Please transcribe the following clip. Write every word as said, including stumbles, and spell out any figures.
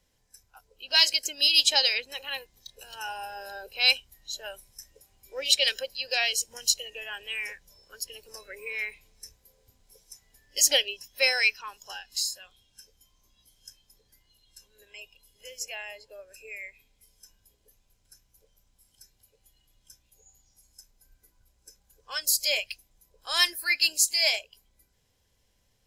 You guys get to meet each other. Isn't that kind of... Uh, okay, so... We're just gonna put you guys... One's gonna go down there. One's gonna come over here. This is gonna be very complex, so... I'm gonna make these guys go over here. Unstick. Unfreaking stick.